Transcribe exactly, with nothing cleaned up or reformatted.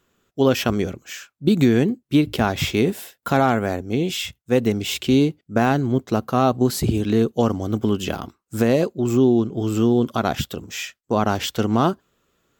ulaşamıyormuş. Bir gün bir kâşif karar vermiş ve demiş ki ben mutlaka bu sihirli ormanı bulacağım. Ve uzun uzun araştırmış. Bu araştırma